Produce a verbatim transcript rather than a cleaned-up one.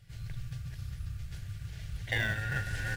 Grrr.